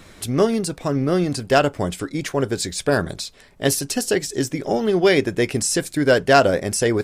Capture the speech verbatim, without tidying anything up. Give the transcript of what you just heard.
millions upon millions of data points for each one of its experiments, and statistics is the only way that they can sift through that data and say with